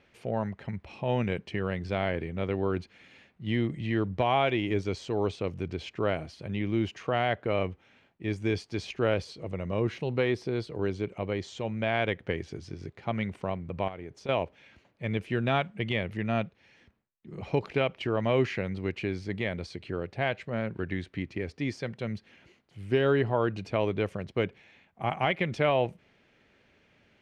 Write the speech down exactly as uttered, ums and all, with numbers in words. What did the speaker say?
form component to your anxiety. In other words, you your body is a source of the distress, and you lose track of, is this distress of an emotional basis, or is it of a somatic basis? Is it coming from the body itself? And if you're not, again, if you're not hooked up to your emotions, which is, again, a secure attachment, reduced P T S D symptoms, it's very hard to tell the difference. But I, I can tell